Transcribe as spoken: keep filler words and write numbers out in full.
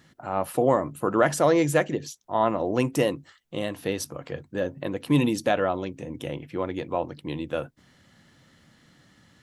uh, forum for direct selling executives on LinkedIn and Facebook. It, the, and the community is better on LinkedIn, gang. If you want to get involved in the community, the